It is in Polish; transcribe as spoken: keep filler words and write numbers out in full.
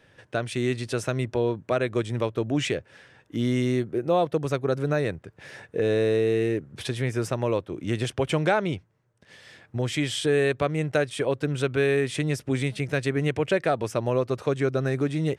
Tam się jeździ czasami po parę godzin w autobusie. I no autobus akurat wynajęty. Yy, w przeciwieństwie do samolotu. Jedziesz pociągami. Musisz y, pamiętać o tym, żeby się nie spóźnić, nikt na ciebie nie poczeka, bo samolot odchodzi o danej godzinie